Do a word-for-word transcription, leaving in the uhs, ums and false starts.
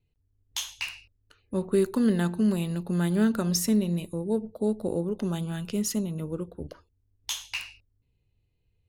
Okw'ikumi na kumwe nikumanywa nka Museenene oba obukooko obukumanywa nk'ensenene burikugwa.